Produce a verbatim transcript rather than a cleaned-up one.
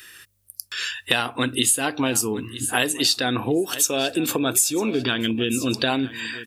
Ja, und ich sag mal so, als ich dann hoch zur Information gegangen bin und dann